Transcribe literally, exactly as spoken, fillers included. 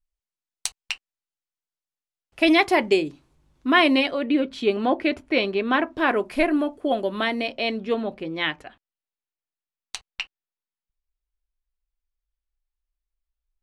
Kenyatta Day. Mae ne odiochieng' moket thenge mar paro ker mokwongo mane en Jomo Kenyatta.